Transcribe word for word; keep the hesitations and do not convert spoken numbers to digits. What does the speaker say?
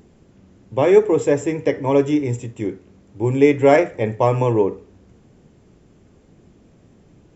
Bioprocessing Technology Institute, Boon Lay Drive and Palmer Road.